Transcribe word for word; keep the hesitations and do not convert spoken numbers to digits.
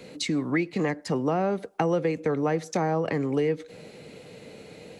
to reconnect to love, elevate their lifestyle, and live